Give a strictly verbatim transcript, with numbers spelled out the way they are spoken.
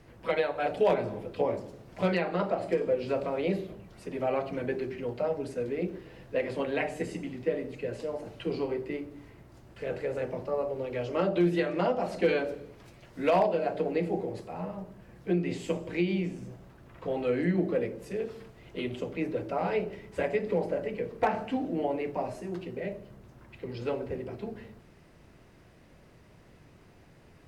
Premièrement, trois raisons en fait, trois raisons. Premièrement, parce que ben, je vous apprends rien, c'est des valeurs qui m'habitent depuis longtemps, vous le savez. La question de l'accessibilité à l'éducation, ça a toujours été très, très important dans mon engagement. Deuxièmement, parce que lors de la tournée Il faut qu'on se parle, une des surprises qu'on a eues au collectif, et une surprise de taille, ça a été de constater que partout où on est passé au Québec, puis comme je disais, on est allé partout,